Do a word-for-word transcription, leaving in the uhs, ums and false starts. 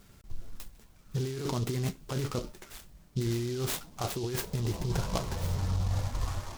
El libro contiene varios capítulos, divididos a su vez en distintas partes.